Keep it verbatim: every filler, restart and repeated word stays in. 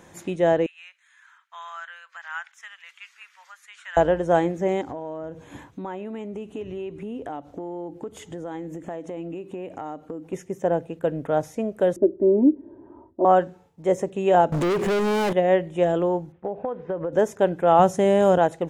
की जा रही है और बारात से रिलेटेड भी बहुत से शरारा डिज़ाइंस हैं और मायू मेहंदी के लिए भी आपको कुछ डिज़ाइंस दिखाए जाएंगे कि आप किस किस तरह की कंट्रास्टिंग कर सकते हैं। और जैसा कि आप देख रहे हैं रेड येलो बहुत ज़बरदस्त कंट्रास्ट है और आजकल